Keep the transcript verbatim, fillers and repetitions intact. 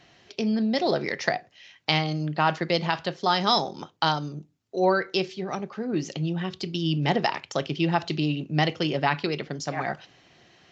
in the middle of your trip and God forbid have to fly home. Um, or if you're on a cruise and you have to be medevaced, like if you have to be medically evacuated from somewhere, yeah.